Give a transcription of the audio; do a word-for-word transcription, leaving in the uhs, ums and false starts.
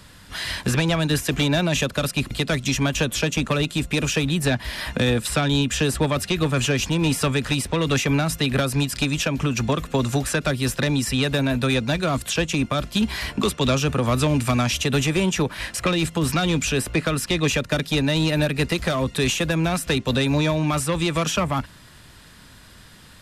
Zmieniamy dyscyplinę. Na siatkarskich parkietach dziś mecze trzeciej kolejki w pierwszej lidze. W sali przy Słowackiego we Wrześni miejscowy Chris Pol od osiemnastej gra z Mickiewiczem Kluczbork. Po dwóch setach jest remis jeden do jednego, a w trzeciej partii gospodarze prowadzą dwanaście do dziewięciu. Z kolei w Poznaniu przy Spychalskiego siatkarki Enei Energetyka od siedemnastej podejmują Mazowie Warszawa.